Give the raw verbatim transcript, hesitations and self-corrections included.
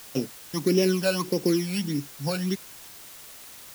ko lelngal koko yiɗi holli